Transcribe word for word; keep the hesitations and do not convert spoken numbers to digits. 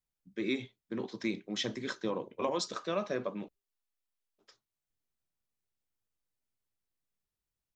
بايه بنقطتين، ومش هديك اختيارات، ولو عوزت اختيارات هيبقى بنقطه.